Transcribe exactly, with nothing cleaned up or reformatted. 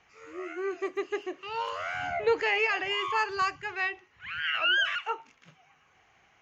नु कही अड़े सर लाग के बैठ